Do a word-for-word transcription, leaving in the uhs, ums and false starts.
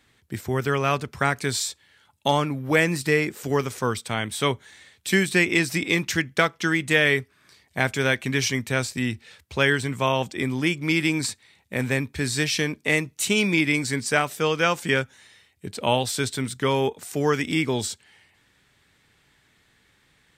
before they're allowed to practice on Wednesday for the first time. So Tuesday is the introductory day. After that conditioning test, the players involved in league meetings and then position and team meetings in South Philadelphia. It's all systems go for the Eagles.